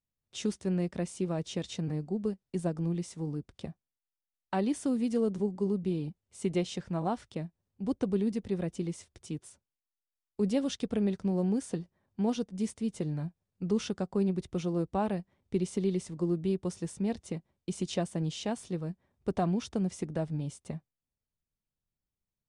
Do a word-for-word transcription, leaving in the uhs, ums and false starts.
Чувственные красиво очерченные губы изогнулись в улыбке. Алиса увидела двух голубей, сидящих на лавке, будто бы люди превратились в птиц. У девушки промелькнула мысль, может, действительно, души какой-нибудь пожилой пары переселились в голубей после смерти, и сейчас они счастливы, потому что навсегда вместе.